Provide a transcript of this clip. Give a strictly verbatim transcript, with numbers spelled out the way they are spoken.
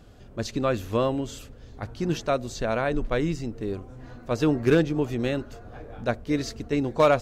mas que nós vamos, aqui no estado do Ceará e no país inteiro, fazer um grande movimento daqueles que têm no coração